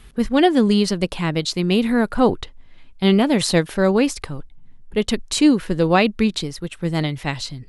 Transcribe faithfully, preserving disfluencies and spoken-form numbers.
With one of the leaves of the cabbage they made her a coat, and another served for a waistcoat, but it took two for the wide breeches which were then in fashion.